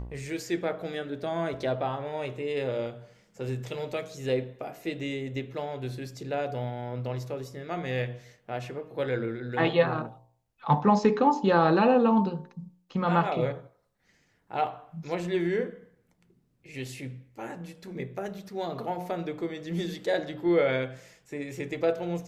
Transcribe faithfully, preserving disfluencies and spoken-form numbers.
je sais pas combien de temps et qui apparemment était, euh, ça faisait très longtemps qu'ils n'avaient pas fait des, des plans de ce style-là dans, dans l'histoire du cinéma, mais ah, je sais pas pourquoi le, le, le Ah, il y nom. a, en plan séquence, il y a La La Land qui m'a Ah marqué. ouais. Alors, moi je l'ai vu, je suis pas du tout, mais pas du tout un grand fan de comédie musicale, du coup, euh, c'est- c'était pas trop mon